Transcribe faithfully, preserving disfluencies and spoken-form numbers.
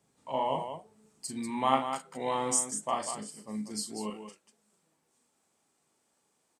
or to mark one's departure from this world.